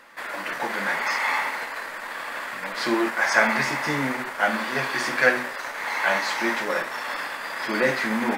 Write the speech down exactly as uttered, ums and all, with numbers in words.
and to covenant. You know, so as I'm visiting you, I'm here physically and spiritually to let you know